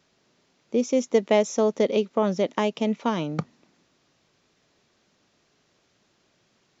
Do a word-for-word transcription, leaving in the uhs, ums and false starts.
this is the best Salted Egg Prawns that I can find